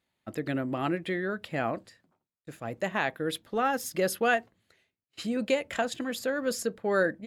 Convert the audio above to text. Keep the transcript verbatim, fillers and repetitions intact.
They're going to monitor your account to fight the hackers. Plus, guess what? You get customer service support.